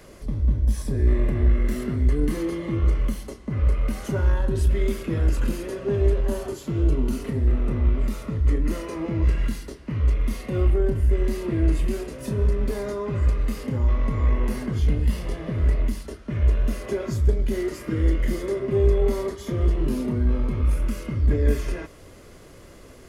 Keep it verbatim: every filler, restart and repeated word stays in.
Try to speak as clearly as you can. You know, everything is written down. Nod your head, just in case they could be watching with their shadow.